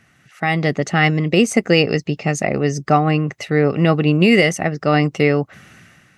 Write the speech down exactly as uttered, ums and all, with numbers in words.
friend at the time, and basically it was because I was going through nobody knew this, I was going through